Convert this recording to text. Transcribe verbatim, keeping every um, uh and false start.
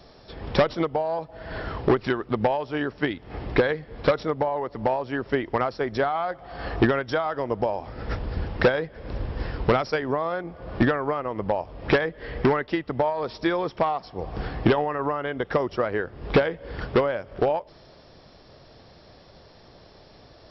Touching the ball with your, the balls of your feet, okay? Touching the ball with the balls of your feet. When I say jog, you're going to jog on the ball, okay? When I say run, you're going to run on the ball, okay? You want to keep the ball as still as possible. You don't want to run into coach right here, okay? Go ahead. Walk.